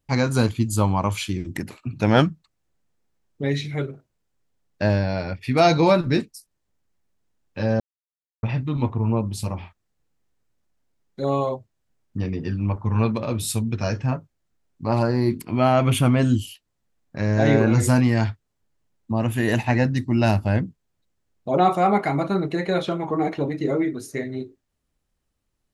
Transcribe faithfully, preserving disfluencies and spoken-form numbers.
حاجات زي البيتزا وما اعرفش ايه وكده. تمام. ماشي حلو. آه في بقى جوه البيت، آه بحب المكرونات بصراحة. اه. يعني المكرونات بقى بالصوص بتاعتها، بقى ايه بقى بشاميل، آه ايوه ايوه. لازانيا، ما اعرف ايه الحاجات دي كلها، فاهم. هو انا فاهمك عامه إن كده كده عشان المكرونه اكله بيتي قوي، بس يعني